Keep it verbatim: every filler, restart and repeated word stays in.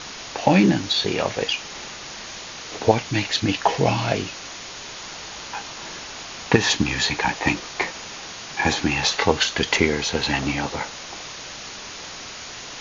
poignancy of it. What makes me cry? This music, I think, has me as close to tears as any other.